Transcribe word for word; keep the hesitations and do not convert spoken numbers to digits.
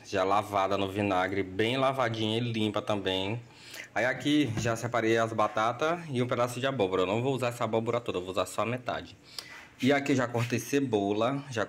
já lavada no vinagre, bem lavadinha e limpa também. Aí aqui já separei as batatas e um pedaço de abóbora. Eu não vou usar essa abóbora toda, eu vou usar só a metade. E aqui já cortei cebola, já